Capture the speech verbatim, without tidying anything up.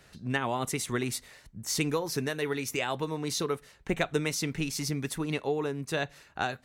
Now artists release singles and then they release the album, and we sort of pick up the missing pieces in between it all and uh, uh,